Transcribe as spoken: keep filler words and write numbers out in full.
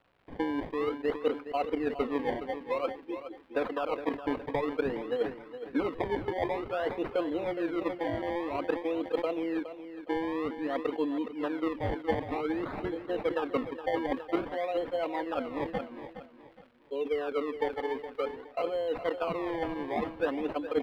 यहाँ पर कोई मंदिर मामला नहीं अब सरकारी वार्ड से हमने संपर्क